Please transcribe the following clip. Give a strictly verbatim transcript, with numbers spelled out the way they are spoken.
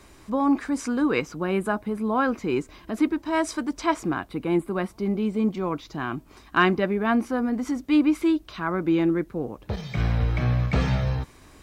Born Chris Lewis weighs up his loyalties as he prepares for the Test match against the West Indies in Georgetown. I'm Debbie Ransom and this is B B C Caribbean Report.